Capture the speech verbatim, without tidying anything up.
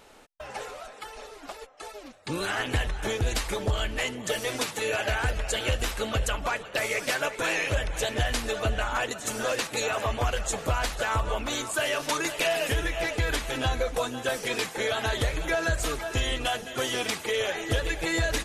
நட்பிற்கு நெஞ்சனை முத்து அடாச்சம் எதுக்கு மச்சான் பட்டைய கிளப்பு பிரச்சனை வந்த அடிச்சு நொறுக்கு அவன் முறைச்சு பார்த்தா அவன் மீசைய முறுக்கு கிறுக்கு கிறுக்கு நாங்க கொஞ்சம் கிறுக்கு ஆனா எங்களை சுத்தி நட்பு இருக்கு எதுக்கு எதுக்கு